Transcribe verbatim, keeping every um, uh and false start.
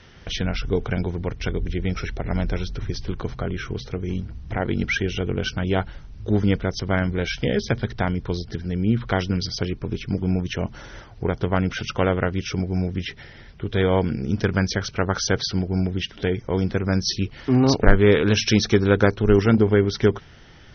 naszego okręgu wyborczego, gdzie większość parlamentarzystów jest tylko w Kaliszu, Ostrowie i prawie nie przyjeżdża do Leszna. Ja głównie pracowałem w Lesznie z efektami pozytywnymi. W każdym w zasadzie mógłbym mówić o uratowaniu przedszkola w Rawiczu, mógłbym mówić tutaj o interwencjach w sprawach S E W S-u, mógłbym mówić tutaj o interwencji no. w sprawie leszczyńskiej delegatury Urzędu Wojewódzkiego.